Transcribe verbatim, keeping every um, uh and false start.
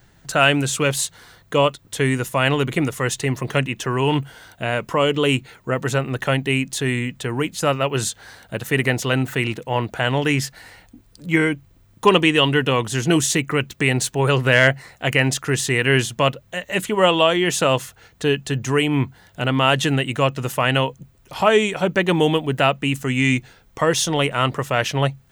time the Swifts got to the final. They became the first team from County Tyrone, uh, proudly representing the county to, to reach that. That was a defeat against Linfield on penalties. You're going to be the underdogs. There's no secret being spoiled there against Crusaders. But if you were to allow yourself to, to dream and imagine that you got to the final, how how big a moment would that be for you personally and professionally?